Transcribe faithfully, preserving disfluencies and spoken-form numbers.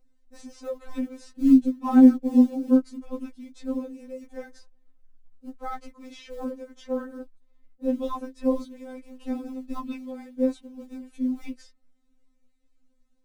This is something with speed to viable works of public utility in Apex. I'm practically sure of their charter, and Moffat tells me I can count on doubling my investment within a few weeks.